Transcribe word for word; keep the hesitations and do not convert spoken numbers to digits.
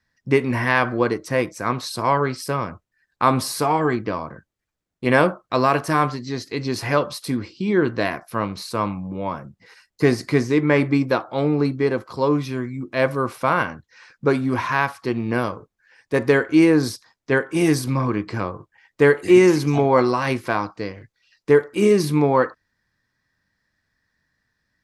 didn't have what it takes. I'm sorry, son. I'm sorry, daughter. You know, a lot of times it just, it just helps to hear that from someone, because, because it may be the only bit of closure you ever find, but you have to know that there is, there is more to go. There is more life out there. There is more